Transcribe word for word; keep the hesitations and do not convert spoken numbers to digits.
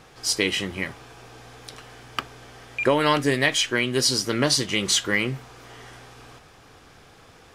station here. Going on to the next screen, this is the messaging screen.